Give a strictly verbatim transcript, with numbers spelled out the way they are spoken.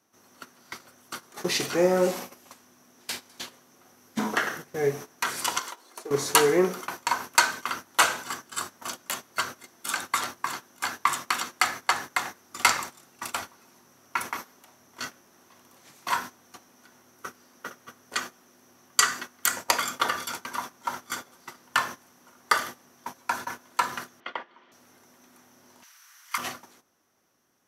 push it down. Okay, sort of screw in.